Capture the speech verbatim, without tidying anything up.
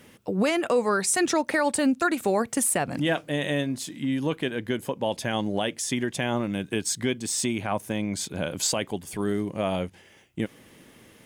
A win over Central Carrollton, thirty-four to seven. Yeah, and you look at a good football town like Cedartown, and it's good to see how things have cycled through. Uh, you know,